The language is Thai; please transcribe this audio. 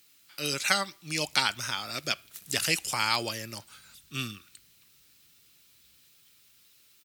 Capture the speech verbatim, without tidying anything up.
เออถ้ามีโอกาสมาหาแล้วแบบอยากให้คว้าไว้เนาะอืม